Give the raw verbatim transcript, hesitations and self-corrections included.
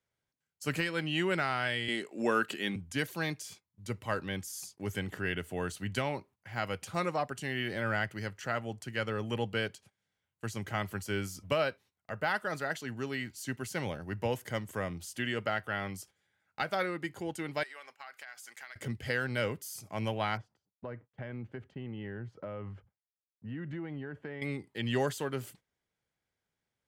So, Caitlin, you and I work in different departments within Creative Force. We don't have a ton of opportunity to interact. We have traveled together a little bit for some conferences, but our backgrounds are actually really super similar. We both come from studio backgrounds. I thought it would be cool to invite you on the podcast and kind of compare notes on the last like ten, fifteen years of you doing your thing in your sort of